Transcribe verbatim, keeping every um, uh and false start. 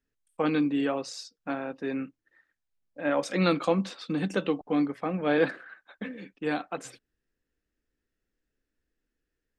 Freundin, die aus äh, den äh, aus England kommt, so eine Hitler-Doku angefangen, weil die hat